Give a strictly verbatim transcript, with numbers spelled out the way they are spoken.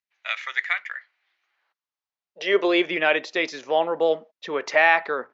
uh, for the country. Do you believe the United States is vulnerable to attack or